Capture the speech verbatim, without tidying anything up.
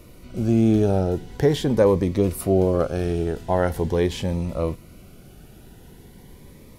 The uh, patient that would be good for a R F ablation of